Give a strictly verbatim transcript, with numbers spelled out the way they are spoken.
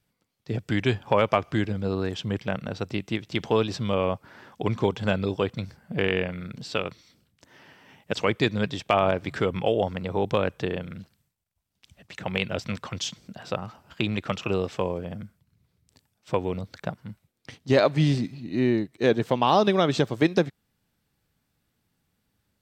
det her bytte, højrebakbytte med F C Midtjylland. Altså, de, de, de prøvede ligesom at undgå den her nedrykning. Øh, så jeg tror ikke, det er nødvendigvis bare, at vi kører dem over, men jeg håber, at, øh, at vi kommer ind og sådan kont- altså, rimelig kontrolleret for, øh, for vundet kampen. Ja, og vi, øh, er det for meget, Nicolaj, hvis jeg forventer, at vi